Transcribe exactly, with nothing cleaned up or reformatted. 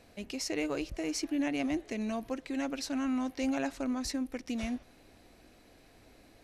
Hay que ser egoísta disciplinariamente, no porque una persona no tenga la formación pertinente